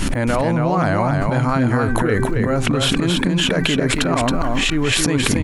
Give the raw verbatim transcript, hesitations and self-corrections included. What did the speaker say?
And all the while, behind her quick, breathless, consecutive talk, she was thinking.